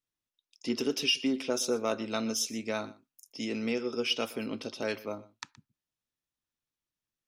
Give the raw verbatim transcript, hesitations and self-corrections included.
Die dritte Spielklasse war die Landesliga, die in mehrere Staffeln unterteilt war.